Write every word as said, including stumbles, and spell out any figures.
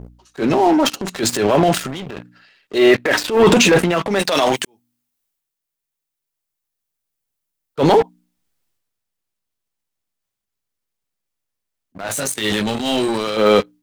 Que non, moi je trouve que c'était vraiment fluide. Et perso, toi tu l'as fini en combien de temps Naruto? Comment? Bah ça c'est les moments où euh,